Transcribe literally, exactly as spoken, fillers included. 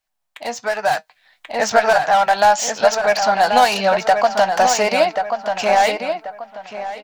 Es verdad, es verdad. Ahora las, las personas, no, y ahorita con tanta serie que hay,